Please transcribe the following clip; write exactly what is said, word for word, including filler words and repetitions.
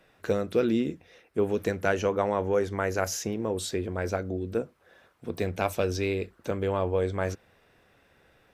canto ali, eu vou tentar jogar uma voz mais acima, ou seja, mais aguda. Vou tentar fazer também uma voz mais